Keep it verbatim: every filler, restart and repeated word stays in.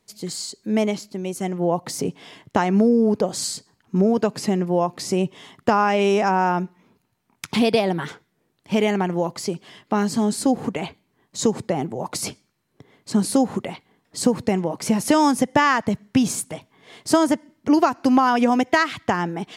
menestymisen vuoksi tai muutos, muutoksen vuoksi tai äh, hedelmä, hedelmän vuoksi, vaan se on suhde suhteen vuoksi. Se on suhde suhteen vuoksi ja se on se päätepiste. Se on se luvattu maa, johon me tähtäämme.